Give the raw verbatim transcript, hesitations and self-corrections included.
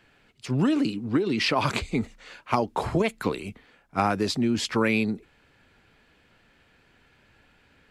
It's really, really shocking how quickly uh, this new strain